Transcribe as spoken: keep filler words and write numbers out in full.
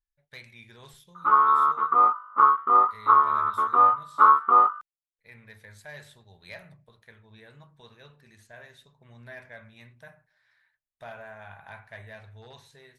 peligroso incluso eh, para los ciudadanos en defensa de su gobierno, porque el gobierno podría utilizar eso como una herramienta para acallar voces,